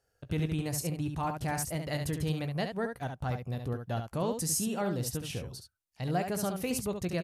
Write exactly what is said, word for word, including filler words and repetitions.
Pilipinas Indie Podcast and Entertainment Network at pipe network dot co to see our list of shows. And like us on Facebook to get